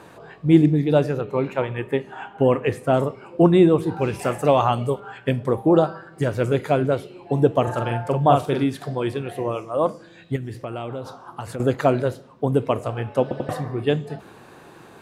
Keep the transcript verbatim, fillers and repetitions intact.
Mil y mil gracias a todo el gabinete por estar unidos y por estar trabajando en procura de hacer de Caldas un departamento más feliz, como dice nuestro gobernador, y en mis palabras, hacer de Caldas un departamento más incluyente.